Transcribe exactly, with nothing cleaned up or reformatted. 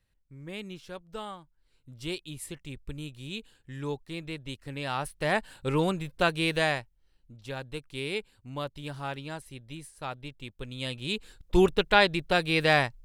में निशब्द आं जे इस टिप्पनी गी लोकें दे दिक्खने आस्तै रौह्‌न दित्ता गेदा ऐ, जद् के मतियां हारियां सिद्धी-सादी टिप्पणियें गी तुर्त हटाई दित्ता गेदा ऐ।